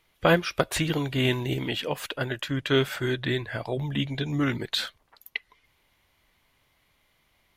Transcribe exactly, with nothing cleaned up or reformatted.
Beim Spazierengehen nehme ich oft eine Tüte für den herumliegenden Müll mit.